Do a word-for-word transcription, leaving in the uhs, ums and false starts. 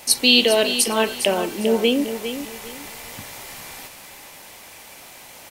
speed or it's not uh, moving.